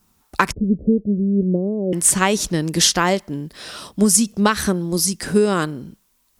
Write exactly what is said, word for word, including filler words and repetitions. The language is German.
Aktivitäten wie Malen, Zeichnen, Gestalten, Musik machen, Musik hören,